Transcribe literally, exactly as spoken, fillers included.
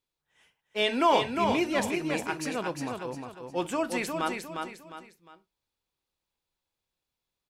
Ενώ, Ενώ την ίδια στιγμή, στιγμή αξίζει να το πούμε αυτό, ο George Eastman